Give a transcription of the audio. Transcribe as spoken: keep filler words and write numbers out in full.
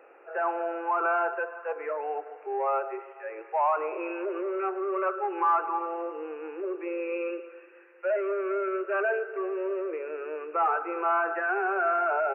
ولا تتبعوا خطوات الشيطان إنه لكم عدو مبين فإن زللتم من بعد ما جاء